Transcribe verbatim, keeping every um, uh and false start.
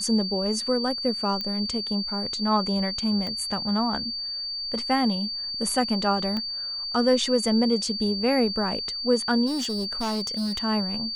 and the boys were like their father in taking part in all the entertainments that went on. But Fanny, the second daughter, although she was admitted to be very bright, was unusually quiet and retiring.